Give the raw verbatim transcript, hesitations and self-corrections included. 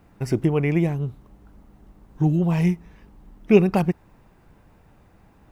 หนังสือพิมพ์วันนี้หรือยังรู้ไหมเรื่องนั้นกลายเป็น